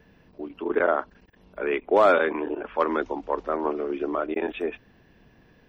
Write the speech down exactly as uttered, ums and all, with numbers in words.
cultura adecuada en la forma de comportarnos los villamarienses